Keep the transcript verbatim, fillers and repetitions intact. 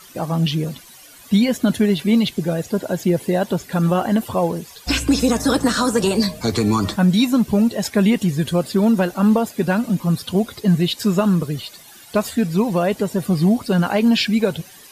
arrangiert. Die ist natürlich wenig begeistert, als sie erfährt, dass Canva eine Frau ist. Lasst mich wieder zurück nach Hause gehen. Halt den Mund. An diesem Punkt eskaliert die Situation, weil Ambers Gedankenkonstrukt in sich zusammenbricht. Das führt so weit, dass er versucht, seine eigene Schwiegertochter